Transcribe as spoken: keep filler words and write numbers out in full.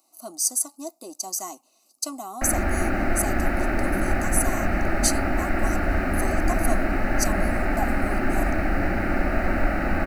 phẩm xuất sắc nhất để trao giải. Trong đó giải nhì, giải thưởng nhất thuộc về tác giả Trịnh Bá Quang với tác phẩm Chào mừng đại hội đoàn.